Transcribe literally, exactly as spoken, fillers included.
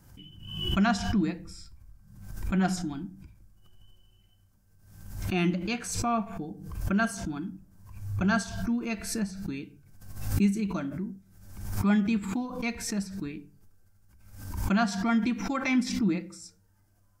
plus two x plus one and x power four plus one plus two x square is equal to twenty-four x square plus twenty-four times two x